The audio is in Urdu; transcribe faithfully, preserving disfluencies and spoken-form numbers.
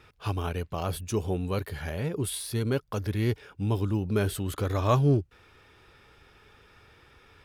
ہمارے پاس جو ہوم ورک ہے اس سے میں قدرے مغلوب محسوس کر رہا ہوں۔